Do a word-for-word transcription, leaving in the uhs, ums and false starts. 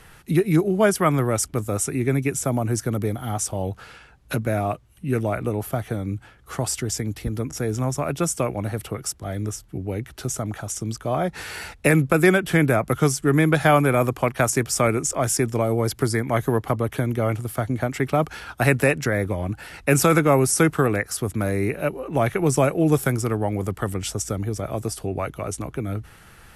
You, you always run the risk with this that you're going to get someone who's going to be an asshole about your like little fucking cross-dressing tendencies. And I was like, I just don't want to have to explain this wig to some customs guy. And but then it turned out, because remember how in that other podcast episode it's, I said that I always present like a Republican going to the fucking country club? I had that drag on. And so the guy was super relaxed with me. It, like it was like all the things that are wrong with the privilege system. He was like, oh, this tall white guy's not going to